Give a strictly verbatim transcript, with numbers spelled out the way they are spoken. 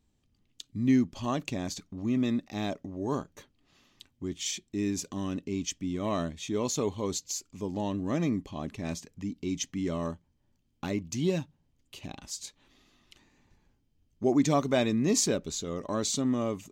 new podcast, Women at Work, which is on H B R. She also hosts the long-running podcast, the H B R Idea Cast. What we talk about in this episode are some of